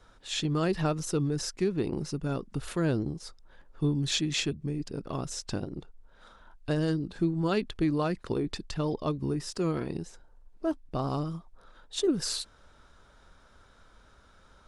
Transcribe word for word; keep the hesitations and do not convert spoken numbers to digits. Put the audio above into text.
She might have some misgivings about the friends whom she should meet at Ostend, and who might be likely to tell ugly stories. But bah, she was